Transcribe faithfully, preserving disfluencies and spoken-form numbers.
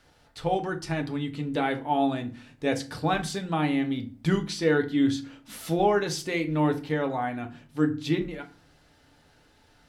October tenth, when you can dive all in. That's Clemson, Miami, Duke, Syracuse, Florida State, North Carolina, Virginia.